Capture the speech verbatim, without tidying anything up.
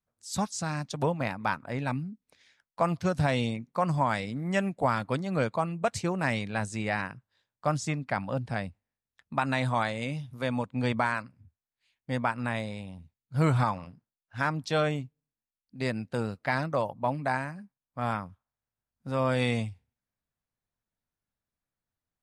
xót xa cho bố mẹ bạn ấy lắm. Con thưa thầy, con hỏi nhân quả của những người con bất hiếu này là gì ạ? À? Con xin cảm ơn thầy. Bạn này hỏi về một người bạn. Người bạn này hư hỏng, ham chơi, điện tử, cá độ, bóng đá. Wow. Rồi